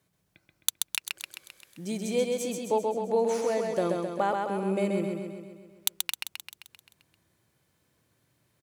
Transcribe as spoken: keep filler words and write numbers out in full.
Didie ti boku bofue dan kpaku menu.